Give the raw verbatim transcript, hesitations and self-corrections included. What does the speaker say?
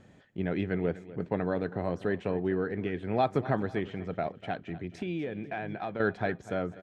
you know, even with, with one of our other co-hosts, Rachel, we were engaged in lots of conversations about ChatGPT and, and other types of